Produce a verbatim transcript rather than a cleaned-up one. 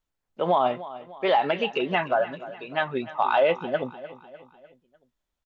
Đúng rồi, với lại mấy cái kỹ năng gọi là mấy cái kỹ năng huyền thoại ấy, thì nó cũng